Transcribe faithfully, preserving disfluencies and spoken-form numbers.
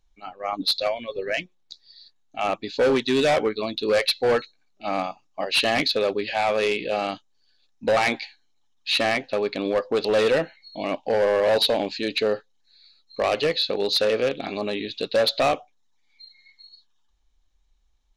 not around the stone or the ring. Uh, before we do that, we're going to export uh, our shank so that we have a uh, blank shank that we can work with later, or, or also on future projects. So we'll save it. I'm going to use the desktop.